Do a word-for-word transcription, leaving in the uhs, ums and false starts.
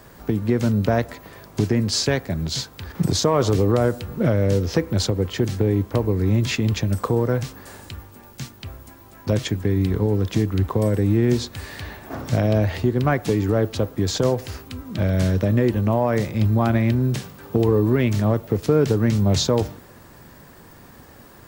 be given back within seconds. The size of the rope, uh, the thickness of it should be probably inch, inch and a quarter. That should be all that you'd require to use. Uh, you can make these ropes up yourself. Uh, they need an eye in one end or a ring. I prefer the ring myself.